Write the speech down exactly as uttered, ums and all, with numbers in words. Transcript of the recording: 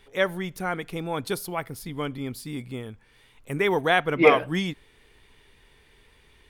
every time it came on just so I can see Run D M C again. And they were rapping about yeah. Reed.